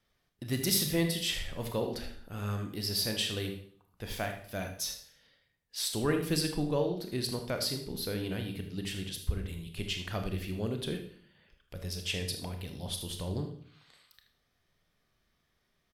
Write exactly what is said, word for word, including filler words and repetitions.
The disadvantage of gold um, is essentially the fact that storing physical gold is not that simple. So, you know, you could literally just put it in your kitchen cupboard if you wanted to, but there's a chance it might get lost or stolen.